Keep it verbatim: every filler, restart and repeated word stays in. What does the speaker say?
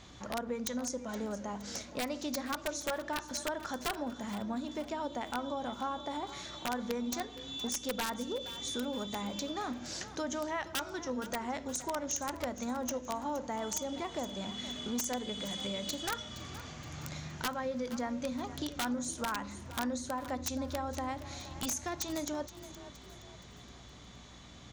और व्यंजनों से पहले होता है, यानी कि जहाँ पर स्वर का स्वर खत्म होता है वहीं पे क्या होता है, अंग और ह आता है और व्यंजन उसके बाद ही शुरू होता है, ठीक ना। तो जो है अंग जो होता है उसको अनुस्वार कहते हैं और जो अह होता है उसे हम क्या कहते हैं, विसर्ग कहते हैं, ठीक ना। अब आइए जानते हैं कि अनुस्वार अनुस्वार का चिन्ह क्या होता है। इसका चिन्ह जो